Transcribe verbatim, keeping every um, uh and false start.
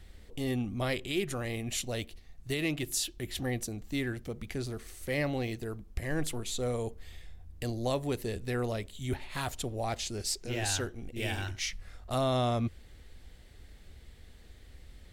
in my age range, like they didn't get experience in theaters, but because their family, their parents were so in love with it, they're like, you have to watch this at yeah. a certain yeah. age. Um,